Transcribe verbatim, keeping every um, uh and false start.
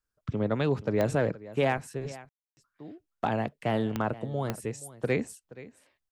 Primero me gustaría saber qué haces tú para calmar como ese estrés